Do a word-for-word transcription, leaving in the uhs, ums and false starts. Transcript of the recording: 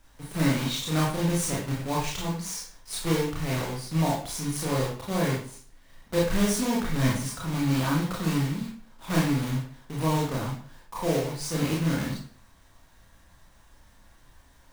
furnished and often beset with washtubs, squirrel pails, mops and soiled clothes. Their personal appearance is commonly unclean, homely, vulgar, coarse and ignorant.